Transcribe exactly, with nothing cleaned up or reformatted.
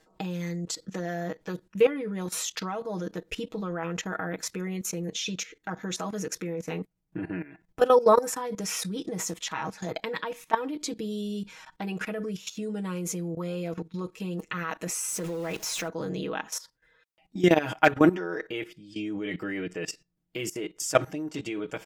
and the the very real struggle that the people around her are experiencing, that she herself is experiencing, mm-hmm. but alongside the sweetness of childhood. And I found it to be an incredibly humanizing way of looking at the civil rights struggle in the U S. Yeah, I wonder if you would agree with this. Is it something to do with the